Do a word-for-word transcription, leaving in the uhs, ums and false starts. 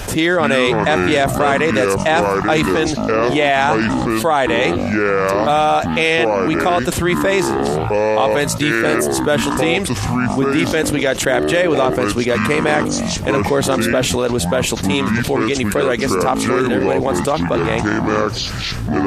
Here on a F Yeah Friday. That's F hyphen Yeah Friday. Uh, and we call it the three phases. Offense, defense, and special teams. With defense, we got Trap J. With offense, we got K-Mac. And, of course, I'm special ed with special teams. Before we get any further, I guess the top story that everybody wants to talk about, gang.